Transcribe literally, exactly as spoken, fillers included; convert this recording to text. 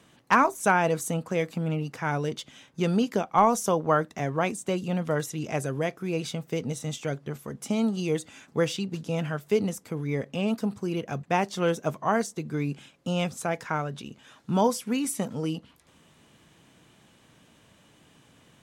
Outside of Sinclair Community College, Yamika also worked at Wright State University as a recreation fitness instructor for ten years, where she began her fitness career and completed a Bachelor's of Arts degree in psychology. Most recently,